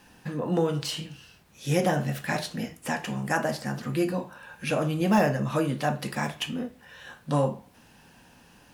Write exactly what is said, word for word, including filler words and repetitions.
Mąci. Jeden we w karczmie zaczął gadać na drugiego, że oni nie mają nam chodzić do tamtej karczmy, bo